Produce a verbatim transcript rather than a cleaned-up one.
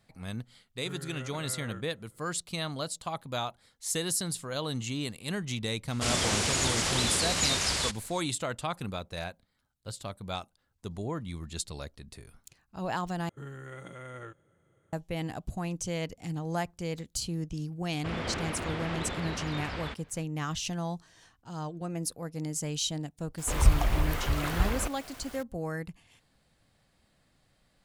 David's going to join us here in a bit, but first, Kim, let's talk about Citizens for L N G and Energy Day coming up on February twenty-second. But before you start talking about that, let's talk about the board you were just elected to. Oh, Alvin, I have been appointed and elected to the WIN, which stands for Women's Energy Network. It's a national uh, women's organization that focuses on energy, and I was elected to their board.